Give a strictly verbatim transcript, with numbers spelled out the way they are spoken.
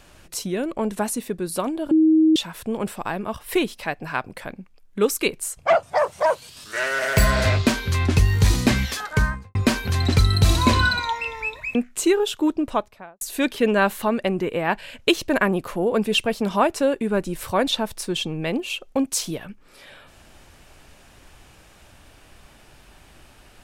Tieren und was sie für besondere Eigenschaften und vor allem auch Fähigkeiten haben können. Los geht's! Einen tierisch guten Podcast für Kinder vom N D R. Ich bin Anniko und wir sprechen heute über die Freundschaft zwischen Mensch und Tier.